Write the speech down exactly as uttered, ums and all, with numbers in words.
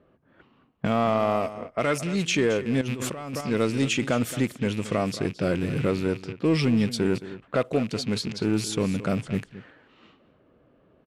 Различия между Францией, различий конфликт между Францией и Италией, разве это тоже не цивилизационный, в каком-то смысле цивилизационный конфликт?